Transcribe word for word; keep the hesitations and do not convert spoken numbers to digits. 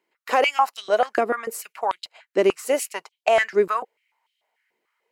cutting off the little government support that existed and revoking